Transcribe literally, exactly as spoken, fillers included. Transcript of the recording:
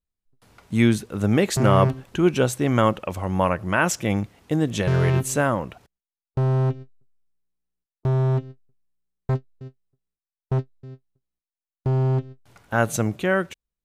Use the Mix knob to adjust the amount of harmonic masking in the generated sound. Add some character